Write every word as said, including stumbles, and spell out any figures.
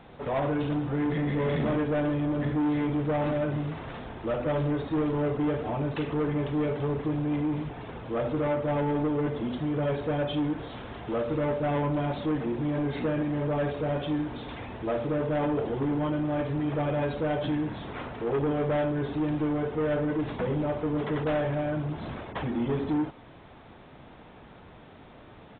Fathers and virgins, Lord, what is thy name, and who ages on us? Let thy mercy, O Lord, be upon us according as we have hoped in thee. Blessed art thou, O Lord, teach me thy statutes. Blessed art thou, O Master, give me understanding of thy statutes. Blessed art thou, O Holy One, enlighten me by thy statutes. O Lord, thy mercy endureth forever, disdain not the work of thy hands. To thee is due